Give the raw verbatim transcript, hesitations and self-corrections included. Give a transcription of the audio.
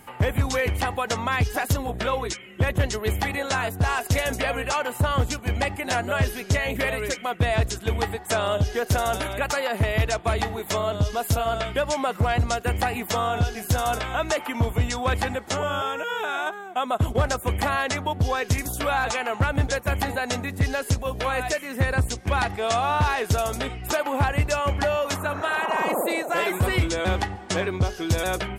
Heavyweight top of the mic, Tyson will blow it. Legendary, speeding lifestyles, can't bear it. All the songs you be making that noise, we can't hear it. Take my bag, just Louis Vuitton. Your turn, got on your head, I buy you with fun. My son, double my grind, my data Yvonne. The son, I make you move and you watching the porn. I'm a one-of-a kind, evil boy, deep swag. And I'm rhyming better things than indigenous evil boys. Set his head as a packer, all eyes on me. Stable how they don't blow, it's a mad I see, I see. Let him buckle up,